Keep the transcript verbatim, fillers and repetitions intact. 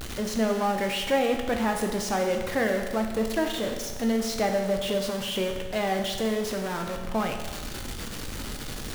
is no longer straight but has a decided curve like the thrush's, and instead of the chisel-shaped edge there is a rounded point.